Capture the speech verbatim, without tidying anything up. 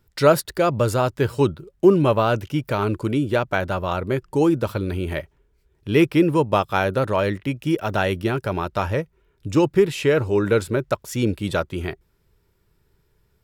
Trust کا بذات خود ان مواد کی کان کنی یا پیداوار میں کوئی دخل نہیں ہے، لیکن وہ باقاعدہ رائلٹی کی ادائیگیاں کماتا ہے جو پھر شیئر ہولڈرز میں تقسیم کی جاتی ہیں۔